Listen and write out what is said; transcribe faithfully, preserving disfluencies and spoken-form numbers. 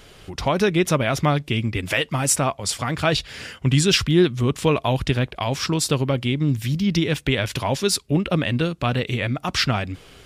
Gut, heute geht's aber erstmal gegen den Weltmeister aus Frankreich und dieses Spiel wird wohl auch direkt Aufschluss darüber geben, wie die D F B elf drauf ist und am Ende bei der E M abschneiden.